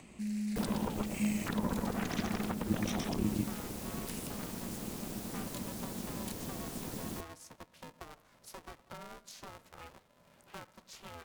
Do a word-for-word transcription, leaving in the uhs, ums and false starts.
So the birds suffering have the chance